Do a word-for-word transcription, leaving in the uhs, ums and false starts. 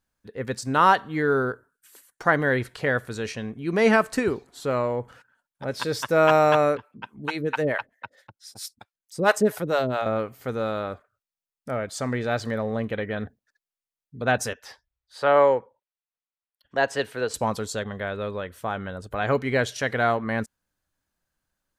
If it's not your primary care physician, you may have two. So let's just uh, leave it there. So that's it for the for the. Oh, somebody's asking me to link it again, but that's it. So that's it for the sponsored segment, guys. That was like five minutes, but I hope you guys check it out, man.